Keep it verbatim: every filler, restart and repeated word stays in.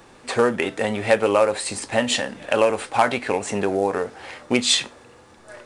turbid and you have a lot of suspension, a lot of particles in the water, which